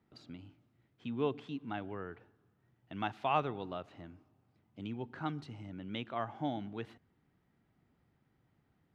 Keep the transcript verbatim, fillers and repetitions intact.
loves me. He will keep my word, and my Father will love him, and he will come to him and make our home with him.